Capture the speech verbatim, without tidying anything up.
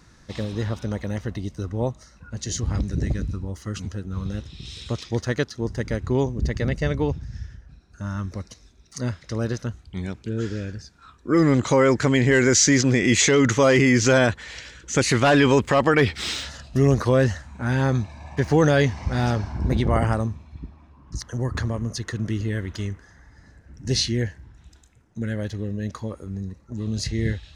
They have to make an effort to get to the ball. It just so happened that they get the ball first and put it on net. But we'll take it. We'll take a goal. We'll take any kind of goal. Um, but yeah, delighted now. Yep. Really delighted. Ronan Coyle coming here this season, he showed why he's uh, such a valuable property. Ronan Coyle. Um, before now, um, Mickey Barr had him. Work commitments, he couldn't be here every game. This year, whenever I took over, I mean, Ronan's here.